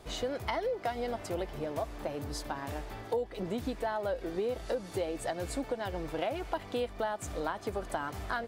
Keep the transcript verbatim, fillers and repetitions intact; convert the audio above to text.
En kan je natuurlijk heel wat tijd besparen. Ook digitale weerupdates en het zoeken naar een vrije parkeerplaats laat je voortaan aan